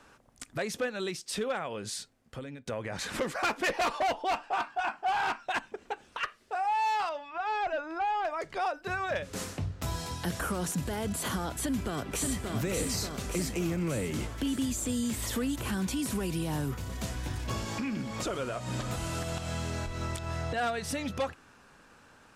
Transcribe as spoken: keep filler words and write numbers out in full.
They spent at least two hours pulling a dog out of a rabbit hole. Oh, man, alive, I can't do it. Across beds, hearts and bucks. And bucks this and bucks. is Iain Lee. B B C Three Counties Radio. Sorry about that. Now, it seems Buck...